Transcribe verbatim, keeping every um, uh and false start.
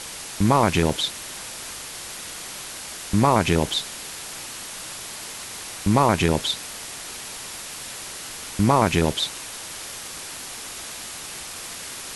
Modules. Modules. Modules. Modules.